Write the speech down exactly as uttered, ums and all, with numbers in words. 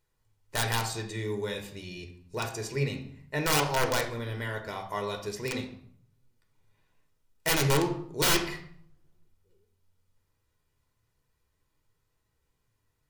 That has to do with the leftist leaning. And not all white women in America are leftist leaning. Anywho, link.